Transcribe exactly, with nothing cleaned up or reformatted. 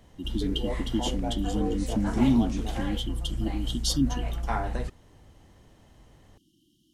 His interpretations is ranging from dreamily creative to almost eccentric.